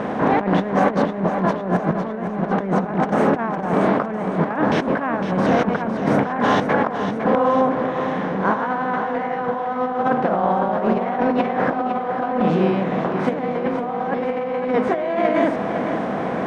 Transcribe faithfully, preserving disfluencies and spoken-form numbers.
Także jesteśmy zadowoleni, to jest bardzo stara kolejka. Szukamy, szukamy starszych kobiet, ale o to nie chodzi.